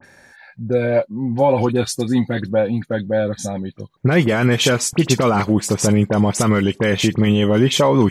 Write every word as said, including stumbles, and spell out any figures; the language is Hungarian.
de valahogy ezt az Impactbe, Impactbe erre számítok. Na igen, és ezt kicsit aláhúzta szerintem a Summer League teljesítményével is, ahol úgy